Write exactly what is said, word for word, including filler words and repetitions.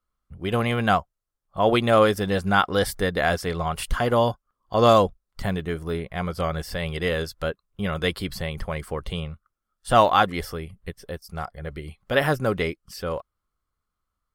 We don't even know. All we know is it is not listed as a launch title, although tentatively Amazon is saying it is, but you know, they keep saying twenty fourteen. So obviously it's it's not going to be, but it has no date, so